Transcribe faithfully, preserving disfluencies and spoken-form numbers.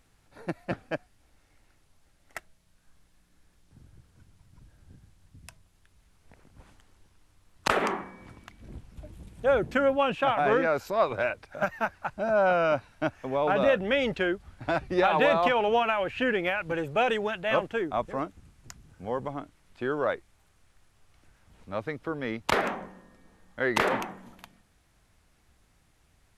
Yo, two in one shot, Bruce. Uh, yeah, I saw that. uh, well I done. didn't mean to. yeah, I did well, kill the one I was shooting at, but his buddy went down up, too. Up front, more behind, to your right. Nothing for me. There you go.